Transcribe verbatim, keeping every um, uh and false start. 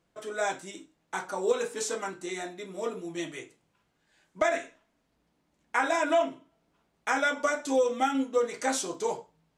tulati aka wole fesamante yandi mol mumembe bare ala non ala bato mangdo ni kasoto